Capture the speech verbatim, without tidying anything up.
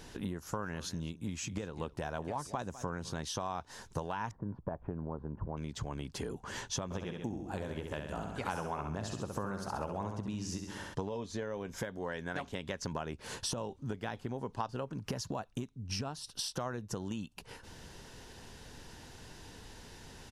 your furnace, and you, you should get it looked at. I walked by the furnace and I saw the last inspection was in twenty twenty-two. So I'm thinking, ooh, I got to get that done. Yes. I don't want to mess with the furnace. I don't want it to be z- below zero in February, and then nope. I can't get somebody. So the guy came over, popped it open. Guess what? It just started to leak.